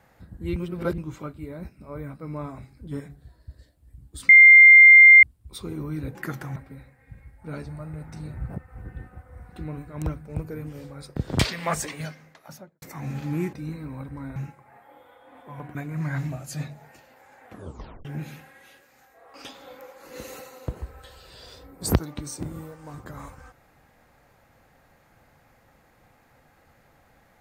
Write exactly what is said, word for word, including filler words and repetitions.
ये विष्णुराज गुफा की है और यहाँ पे माँ जो है सोई हुई रहती करता हूँ, पे विराजमान रहती है कि मनोकामना पूर्ण करे। मैं माँ से माँ से यह आशा करता हूँ, उम्मीद ही है और मैं अपनाएंगे मैं माँ से। इस तरीके से माँ का